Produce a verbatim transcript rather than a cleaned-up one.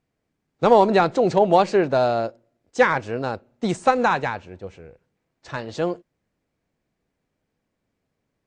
那么我们讲众筹模式的价值呢，第三大价值就是产生